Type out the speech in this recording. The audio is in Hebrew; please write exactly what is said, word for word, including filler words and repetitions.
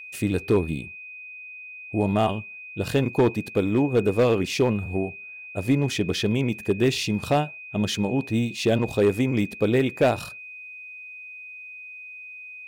תפילתו היא. הוא אמר, לכן כה תתפללו, הדבר הראשון הוא, אבינו שבשמים יתקדש שמך, המשמעות היא שאנו חייבים להתפלל כך.